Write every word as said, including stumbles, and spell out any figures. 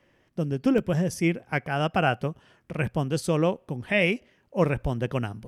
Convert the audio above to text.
donde tú le puedes decir a cada aparato, responde solo con hey o responde con ambos.